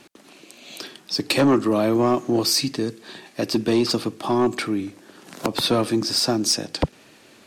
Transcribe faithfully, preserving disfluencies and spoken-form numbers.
The camel driver was seated at the base of a palm tree, observing the sunset.